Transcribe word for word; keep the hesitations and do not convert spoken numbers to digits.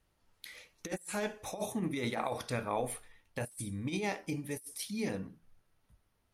Deshalb pochen wir ja auch darauf, dass Sie mehr investieren.